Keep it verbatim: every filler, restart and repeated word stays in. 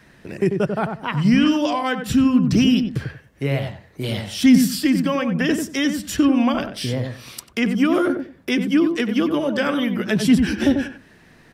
You are too deep. Yeah, yeah. She's she's going, this is too much. Yeah. If you're if you if you're going down on your and she's